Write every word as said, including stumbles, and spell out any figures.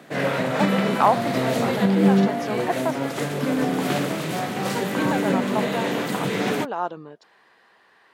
Auch in der Kinderstation etwas mit Kind. Mit seiner Tochter und Schokolade mit.